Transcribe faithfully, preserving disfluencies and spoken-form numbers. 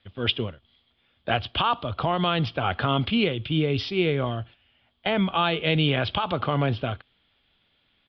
the first order. That's Papa Carmines dot com, P A P A C A R M I N E S, Papa Carmines dot com.